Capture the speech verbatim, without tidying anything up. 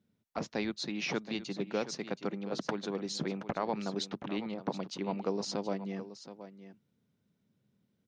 Остаются еще две делегации, которые не воспользовались своим правом на выступление по мотивам голосования.